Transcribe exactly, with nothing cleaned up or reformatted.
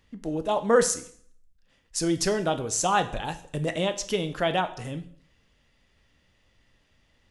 people without mercy. So he turned onto a side path, and the ant king cried out to him,